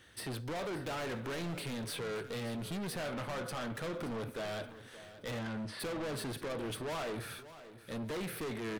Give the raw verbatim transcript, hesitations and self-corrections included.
His brother died of brain cancer, and he was having a hard time coping with that, and so was his brother's wife, and they figured